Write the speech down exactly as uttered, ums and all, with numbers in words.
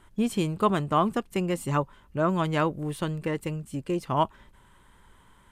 以前國民黨執政嘅時候，兩岸有互信嘅政治基礎。